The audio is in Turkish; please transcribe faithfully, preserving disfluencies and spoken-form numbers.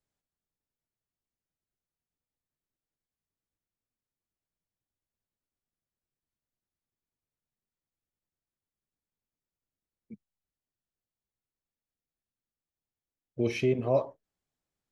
Bu şeyin ha-